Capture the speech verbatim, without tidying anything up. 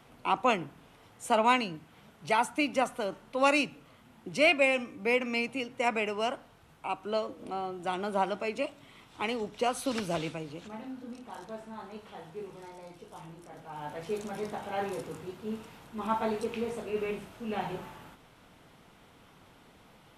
आपण सर्वांनी जास्तीत जास्त त्वरित जे बेड बेड मिळतील त्या बेडवर आपलं जाणं झालं पाहिजे आणि उपचार सुरू झाले पाहिजे. मॅडम, तुम्ही कालपासून अनेक खाजगी रुग्णालयाची पाहणी करता आहात. अशी एक मध्ये तक्रार येत होती की महापालिकेतले सगळे बेड फुल आहेत.